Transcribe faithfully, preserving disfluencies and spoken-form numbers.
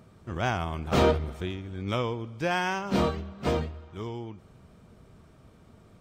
around, I'm feeling low down, low